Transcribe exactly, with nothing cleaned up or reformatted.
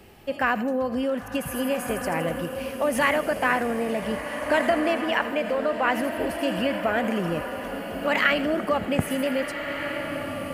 काबू हो गई और उसके सीने से जा लगी और ज़ारा को तार होने लगी। करदम ने भी अपने दोनों बाजू को उसके गिर्द बांध लिए और आइनूर को अपने सीने में